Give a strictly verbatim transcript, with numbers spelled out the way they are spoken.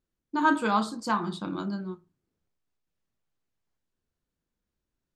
那它主要是讲什么的呢？